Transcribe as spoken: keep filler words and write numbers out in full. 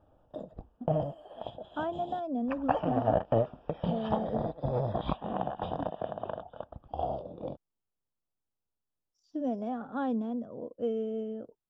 Aynen aynen olur. Ee, Süvene aynen o, e,